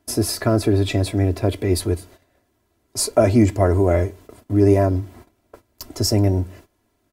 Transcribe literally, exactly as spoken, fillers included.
This concert is a chance for me to touch base with a huge part of who I really am, to sing in